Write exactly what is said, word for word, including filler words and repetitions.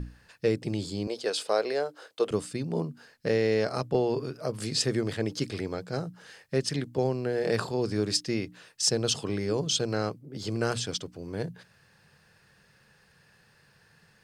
ε, την υγιεινή και ασφάλεια των τροφίμων ε, από, σε βιομηχανική κλίμακα. Έτσι λοιπόν ε, έχω διοριστεί σε ένα σχολείο, σε ένα γυμνάσιο ας το πούμε,